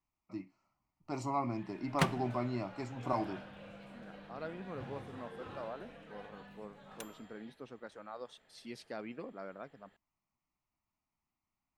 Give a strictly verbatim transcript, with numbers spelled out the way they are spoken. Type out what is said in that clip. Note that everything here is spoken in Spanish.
a ti, personalmente, y para tu compañía, que es un fraude? Mira, ahora mismo le puedo hacer una oferta, ¿vale? Por, por, por los imprevistos ocasionados, si es que ha habido, la verdad, que tampoco